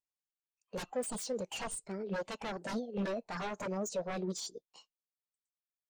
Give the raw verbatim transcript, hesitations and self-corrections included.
La concession de Crespin lui est accordée le par ordonnance du roi Louis-Philippe.